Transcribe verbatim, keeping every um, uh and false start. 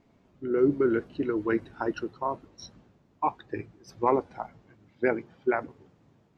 Low molecular weight hydrocarbons, octane is volatile and very flammable.